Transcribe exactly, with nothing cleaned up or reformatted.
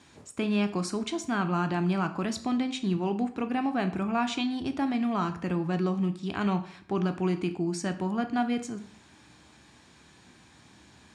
Stejně jako současná vláda měla korespondenční volbu v programovém prohlášení i ta minulá, kterou vedlo hnutí ANO. Podle politiků se pohled na věc